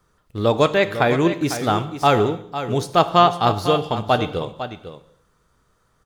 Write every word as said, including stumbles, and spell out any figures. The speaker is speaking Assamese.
লগতে খাইৰুল ইছলাম আৰু মুস্তাফা আফজল সম্পাদিত